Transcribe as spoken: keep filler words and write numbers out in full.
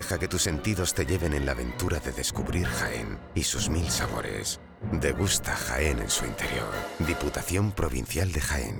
Deja que tus sentidos te lleven en la aventura de descubrir Jaén y sus mil sabores. Degusta Jaén en su interior. Diputación Provincial de Jaén.